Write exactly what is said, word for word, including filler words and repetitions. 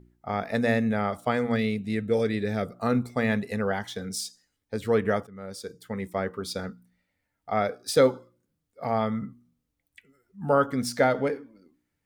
Uh, and then uh, finally, the ability to have unplanned interactions has really dropped the most at twenty-five percent. Uh, so, um, Mark and Scott, what